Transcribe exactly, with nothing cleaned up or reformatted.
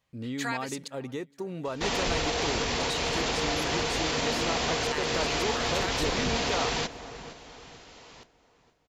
ನೀವು ಮಾಡಿದ ಅಡಿಗೆ ತುಂಬಾನೇ ಚೆನ್ನಾಗಿತ್ತು. ಅಚ್ಚುಕಟ್ಟಾಗಿರೋ ಭರ್ಜರಿ ಊಟ.